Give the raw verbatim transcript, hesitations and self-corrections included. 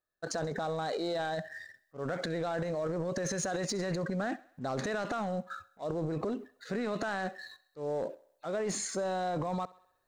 बच्चा निकालना, ए आई, product regarding, और भी बहुत ऐसे सारे चीज है जो कि मैं डालते रहता हूं और वो बिल्कुल फ्री होता है। तो अगर इस गौ माता